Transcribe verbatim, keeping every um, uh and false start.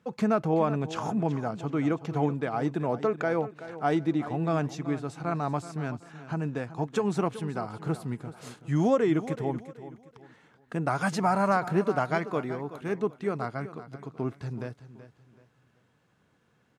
이렇게나 더워하는 건 처음 봅니다. 저도 이렇게 더운데 아이들은 어떨까요? 아이들이 건강한 지구에서 살아남았으면 하는데 걱정스럽습니다. 그렇습니까? 유월에 이렇게 더우면 그 나가지 말아라. 그래도 나갈 거리요. 그래도 뛰어나갈 거 놀 텐데.